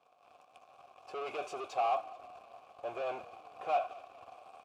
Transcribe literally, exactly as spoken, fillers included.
till we get to the top, and then cut